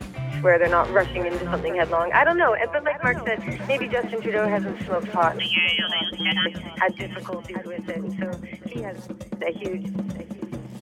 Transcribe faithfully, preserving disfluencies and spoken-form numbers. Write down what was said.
where they're not rushing into something headlong. I don't know. But like Mark said, maybe Justin Trudeau hasn't smoked pot. Had difficulties with it, so he has a huge... A huge